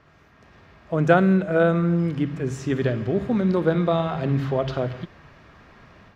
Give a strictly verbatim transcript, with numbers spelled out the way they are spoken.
Und dann ähm, gibt es hier wieder in Bochum im November einen Vortrag